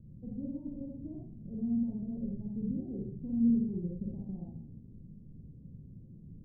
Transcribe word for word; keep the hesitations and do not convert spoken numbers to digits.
গ্রহণ করেছে এবং তাদের তাকে দিয়ে ফোনগুলো করিয়েছে টাকা